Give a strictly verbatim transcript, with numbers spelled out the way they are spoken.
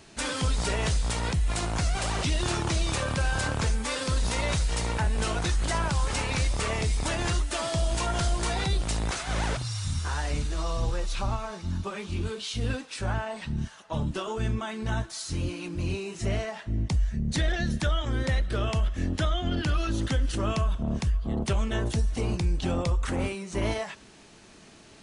But you should try, although it might not see me there. Just don't let go, don't lose control. You don't have to think you're crazy.